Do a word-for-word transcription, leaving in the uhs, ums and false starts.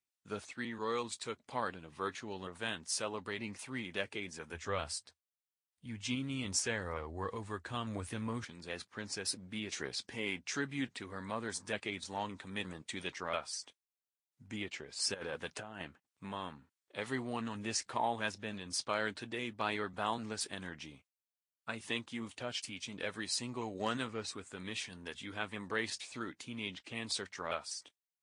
The three royals took part in a virtual event celebrating three decades of the trust. Eugenie and Sarah were overcome with emotions as Princess Beatrice paid tribute to her mother's decades-long commitment to the trust. Beatrice said at the time, "Mom, everyone on this call has been inspired today by your boundless energy. I think you've touched each and every single one of us with the mission that you have embraced through Teenage Cancer Trust.